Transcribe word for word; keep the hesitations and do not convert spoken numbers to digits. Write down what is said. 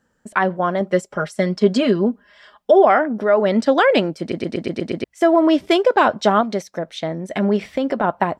I wanted this person to do or grow into learning to do. So when we think about job descriptions and we think about that